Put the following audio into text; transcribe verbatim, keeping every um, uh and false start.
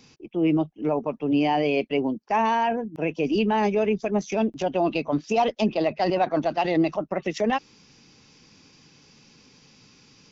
tuvimos la oportunidad de preguntar, requerir mayor información. Yo tengo que confiar en que el alcalde va a contratar el mejor profesional.